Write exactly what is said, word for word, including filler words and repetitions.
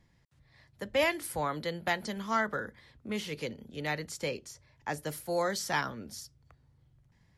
The band formed in Benton Harbor, Michigan, United States, as the Four Sounds.